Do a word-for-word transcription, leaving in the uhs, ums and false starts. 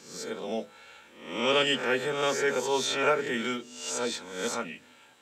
けれども、未だに大変な生活を強いられている被災者の皆さんに、